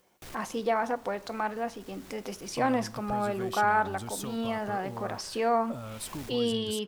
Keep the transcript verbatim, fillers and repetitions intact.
Así ya vas a poder tomar las siguientes decisiones, como el lugar, la comida, la decoración, y